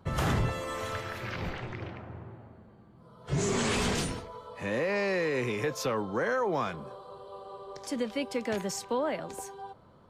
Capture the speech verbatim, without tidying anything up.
Hey, it's a rare one. To the victor go the spoils.